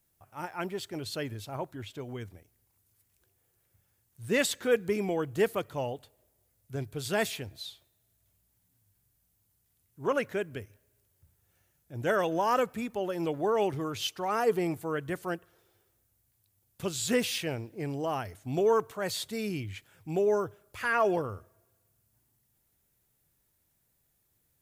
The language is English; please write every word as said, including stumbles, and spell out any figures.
I, I'm just going to say this. I hope you're still with me. This could be more difficult than possessions. It really could be. And there are a lot of people in the world who are striving for a different position in life, more prestige, more power.